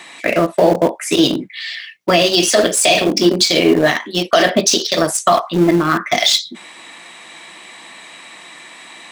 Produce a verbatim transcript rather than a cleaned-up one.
three or four books in, where you've sort of settled into, uh, you've got a particular spot in the market?